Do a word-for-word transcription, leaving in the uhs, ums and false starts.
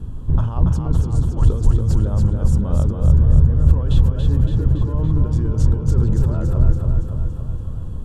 haben zumindest versucht auswendig zu lernen beim ersten Mal. Also, wir haben von euch Feedback bekommen, dass ihr das Konzept gefallen habt.